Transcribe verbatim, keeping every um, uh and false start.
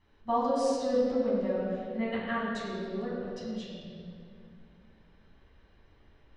Baldos stood at the window in an attitude of alert attention.